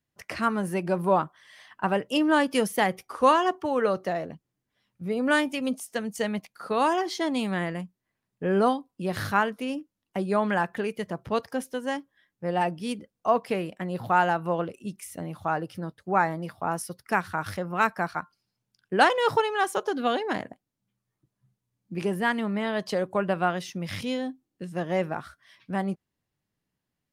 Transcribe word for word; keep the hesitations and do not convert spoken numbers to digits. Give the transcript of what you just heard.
כמה זה גבוה. אבל אם לא הייתי עושה את כל הפעולות האלה, ואם לא הייתי מצטמצמת כל השנים האלה, לא יכלתי היום להקליט את הפודקאסט הזה, ולהגיד, אוקיי, אני יכולה לעבור ל-X, אני יכולה לקנות Y, אני יכולה לעשות ככה, החברה ככה. לא היינו יכולים לעשות את הדברים האלה. בגלל זה אני אומרת שלכל דבר יש מחיר ורווח, ואני